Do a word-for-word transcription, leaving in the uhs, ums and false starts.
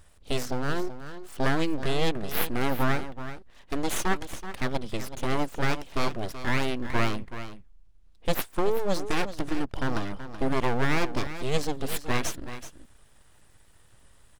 his long, flowing beard was snow-white, and the socks covered his clothes-like head was iron-grey. His form was that of an Apollo who had arrived at years of disgracement.